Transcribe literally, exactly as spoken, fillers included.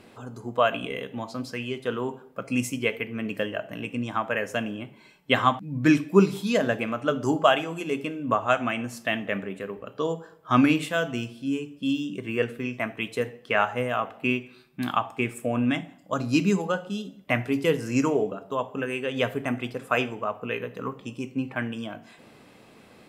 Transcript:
और धूप आ रही है, मौसम सही है, चलो पतली सी जैकेट में निकल जाते हैं। लेकिन यहाँ पर ऐसा नहीं है, यहाँ बिल्कुल ही अलग है। मतलब धूप आ रही होगी लेकिन बाहर माइनस टेन टेम्परेचर होगा। तो हमेशा देखिए कि रियल फील्ड टेम्परेचर क्या है आपके आपके फ़ोन में। और ये भी होगा कि टेम्परेचर ज़ीरो होगा तो आपको लगेगा, या फिर टेम्परेचर फाइव होगा, आपको लगेगा चलो ठीक है इतनी ठंड नहीं है।